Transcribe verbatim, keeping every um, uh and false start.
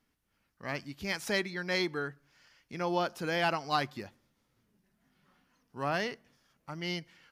right? You can't say to your neighbor, you know what, today I don't like you, right? I mean,